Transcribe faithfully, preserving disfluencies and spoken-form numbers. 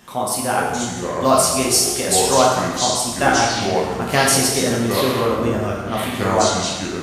Can't see that happening. Like to get, get a striker, I can't see that happening. I can see us getting a midfielder or a winger, and I think you're right.